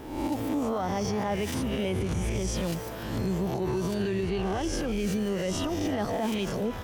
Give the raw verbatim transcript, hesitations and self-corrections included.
Pour pouvoir agir avec souplesse et discrétion, nous vous proposons de lever le voile sur les innovations qui leur permettront